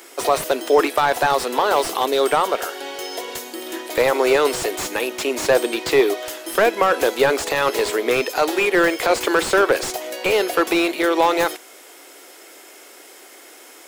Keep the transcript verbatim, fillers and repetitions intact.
less than forty-five thousand miles on the odometer. Family owned since nineteen seventy-two, Fred Martin of Youngstown has remained a leader in customer service and for being here long after